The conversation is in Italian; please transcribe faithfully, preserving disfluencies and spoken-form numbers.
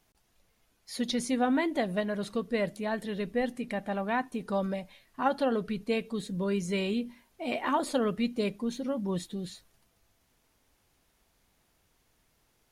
Successivamente vennero scoperti altri reperti catalogati come Australopithecus boisei e Australopithecus robustus.